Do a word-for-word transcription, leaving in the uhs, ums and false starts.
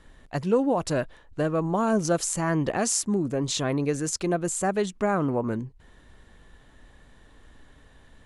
At low water, there were miles of sand as smooth and shining as the skin of a savage brown woman.